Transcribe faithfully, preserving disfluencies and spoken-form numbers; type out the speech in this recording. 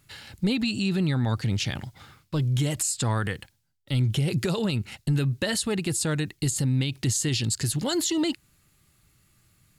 maybe even your marketing channel. But get started and get going. And the best way to get started is to make decisions, because once you make